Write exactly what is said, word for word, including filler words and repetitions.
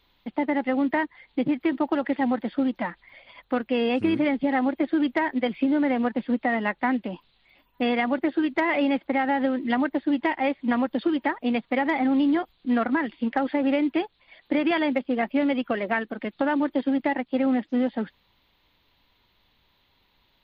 esta tercera pregunta, decirte un poco lo que es la muerte súbita, porque hay que diferenciar la muerte súbita del síndrome de muerte súbita del lactante. Eh, la muerte súbita e inesperada de un, la muerte súbita es una muerte súbita e inesperada en un niño normal, sin causa evidente, previa a la investigación médico-legal, porque toda muerte súbita requiere un estudio exhaustivo.